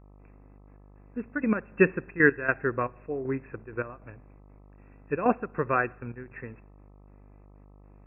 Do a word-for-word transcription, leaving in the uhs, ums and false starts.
This pretty much disappears after about four weeks of development. It also provides some nutrients